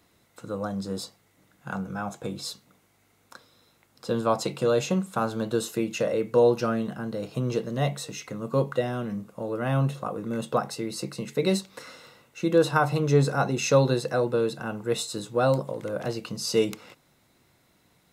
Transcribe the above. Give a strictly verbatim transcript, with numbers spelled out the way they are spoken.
for the lenses and the mouthpiece. In terms of articulation, Phasma does feature a ball joint and a hinge at the neck, so she can look up, down and all around, like with most Black Series six inch figures. She does have hinges at the shoulders, elbows and wrists as well, although as you can see,